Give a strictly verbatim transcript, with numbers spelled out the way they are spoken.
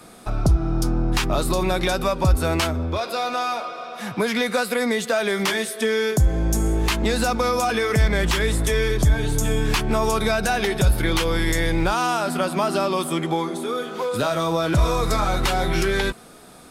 А словно клятва пацана, пацана, мы жгли костры, мечтали вместе, не забывали время чести. Но вот года летят стрелой, и нас размазало судьбой. Здорово, Лёха, как же